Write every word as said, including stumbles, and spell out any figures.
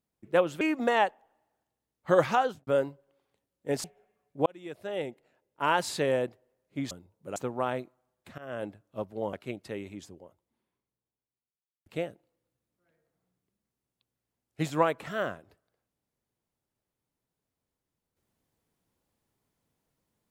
That was, we met her husband and said, what do you think? I said, he's one, but the right kind of one. I can't tell you he's the one. I can't. He's the right kind.